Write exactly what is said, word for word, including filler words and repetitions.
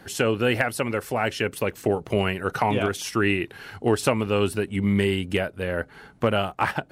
So they have some of their flagships like Fort Point or Congress yeah. Street or some of those that you may get there. But uh, I,